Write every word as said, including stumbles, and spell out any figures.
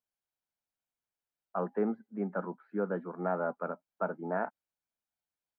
El temps d'interrupció de jornada per per dinar